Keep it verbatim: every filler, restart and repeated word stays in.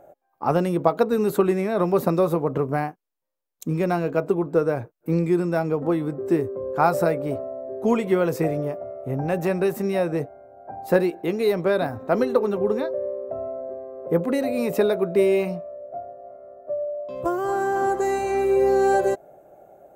அதை நீங்கள் பக்கத்து இருந்து சொல்லியிருந்தீங்கன்னா ரொம்ப சந்தோஷப்பட்டிருப்பேன். இங்கே நாங்கள் கற்றுக் கொடுத்ததை இங்கிருந்து அங்கே போய் விற்று காசாக்கி கூலிக்கு வேலை செய்கிறீங்க. என்ன ஜென்ரேஷன்யா அது? சரி, எங்கே என் பேரன் தமிழ்கிட்ட கொஞ்சம் கொடுங்க. எப்படி இருக்கீங்க செல்லக்குட்டி?